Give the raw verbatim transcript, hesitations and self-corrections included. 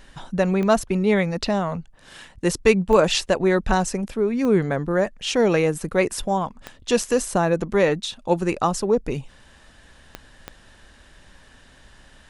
Then we must be nearing the town. This big bush that we are passing through, you remember it, surely, as the great swamp, just this side of the bridge, over the Ossawippi.